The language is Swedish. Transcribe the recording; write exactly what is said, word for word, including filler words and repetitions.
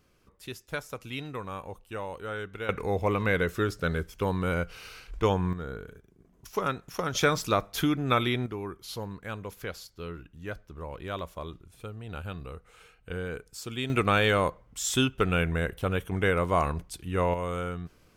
testat lindorna och jag, jag är beredd att hålla med dig fullständigt. De, de skön, skön känsla, tunna lindor som ändå fäster jättebra, i alla fall för mina händer. Så lindorna är jag supernöjd med, kan rekommendera varmt. Jag